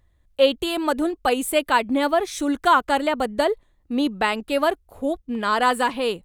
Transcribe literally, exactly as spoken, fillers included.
एटीएममधून पैसे काढण्यावर शुल्क आकारल्याबद्दल मी बँकेवर खूप नाराज आहे.